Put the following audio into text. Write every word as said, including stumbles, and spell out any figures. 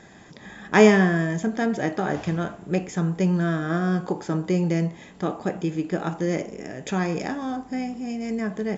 !aiya! sometimes I thought I cannot make something lah cook something then thought quite difficult after that try okay okay then after that